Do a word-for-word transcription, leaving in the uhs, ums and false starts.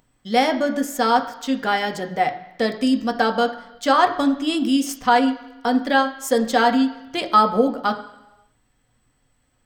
लयबद्ध साथ च गाया जंदा ऐ, तरतीब मताबक चार पंक्तियें गी स्थाई, अंतरा, संचारी ते आभोग आख